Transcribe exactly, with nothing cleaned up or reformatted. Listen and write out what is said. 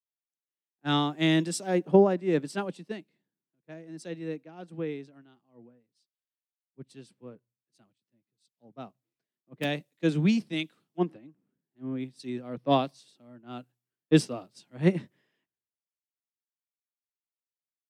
Uh, and this whole idea of it's not what you think, okay? And this idea that God's ways are not our ways, which is what it's not what you think it's all about, okay? Because we think one thing, and we see our thoughts are not His thoughts, right?